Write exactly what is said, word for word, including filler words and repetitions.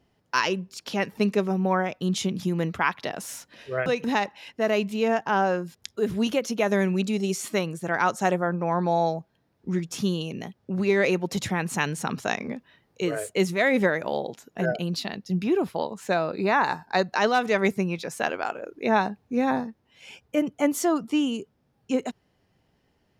I can't think of a more ancient human practice. Right. Like that that idea of if we get together and we do these things that are outside of our normal routine, we're able to transcend something is right. is very, very old and yeah. ancient and beautiful. So yeah, I, I loved everything you just said about it. Yeah, yeah. And and so the it,